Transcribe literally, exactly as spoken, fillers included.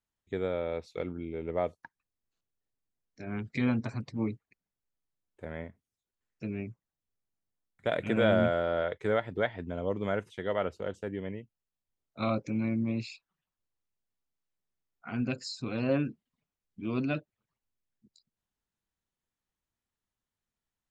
كده السؤال اللي بعده. تمام كده انت خدت بوينت. تمام. تمام. لا كده، اه. كده واحد واحد، ما انا برضو ما عرفتش اجاوب على سؤال ساديو ماني. آه، تمام ماشي. عندك سؤال بيقول لك